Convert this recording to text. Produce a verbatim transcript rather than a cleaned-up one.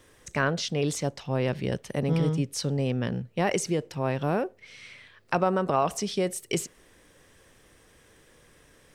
ganz schnell sehr teuer wird, einen mhm. Kredit zu nehmen. Ja, es wird teurer, aber man braucht sich jetzt... Es